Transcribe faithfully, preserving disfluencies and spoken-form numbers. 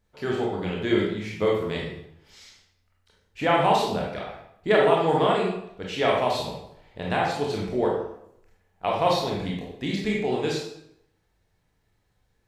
Here's what we're going to do. You should vote for me. She out-hustled that guy. He had a lot more money, but she out-hustled him. And that's what's important. Out-hustling people. These people in this